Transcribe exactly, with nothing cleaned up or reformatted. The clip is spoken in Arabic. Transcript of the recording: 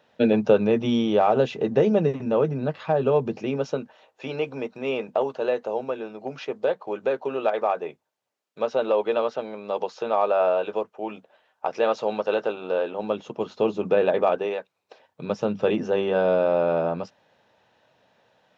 إن أنت النادي على ش دايمًا النوادي الناجحة اللي هو بتلاقيه مثلًا في نجم اتنين أو تلاتة هم اللي نجوم شباك والباقي كله لعيبة عادية. مثلًا لو جينا مثلًا بصينا على ليفربول هتلاقي مثلًا هم تلاتة ال اللي هم السوبر ستارز والباقي لعيبة عادية. مثلًا فريق زي مثلًا